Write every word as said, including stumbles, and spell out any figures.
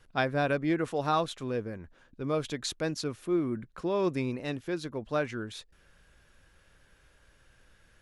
I've had a beautiful house to live in, the most expensive food, clothing, and physical pleasures.